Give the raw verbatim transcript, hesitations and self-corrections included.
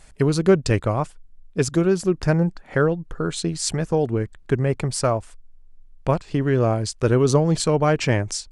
It was a good takeoff, as good as Lieutenant Harold Percy Smith Oldwick could make himself, but he realized that it was only so by chance.